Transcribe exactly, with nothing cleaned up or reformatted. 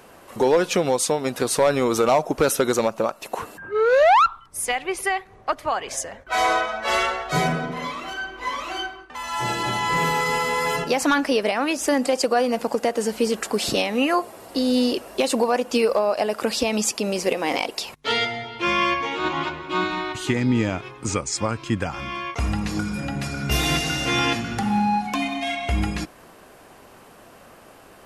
Govorit ćemo o svom interesovanju za nauku, pre svega za matematiku. Servise, otvori se. Ja sam Anka Jevremović, student treće godine Fakulteta za fizičku hemiju i ja ću govoriti o elektrohemijskim izvorima energije. Hemija za svaki dan.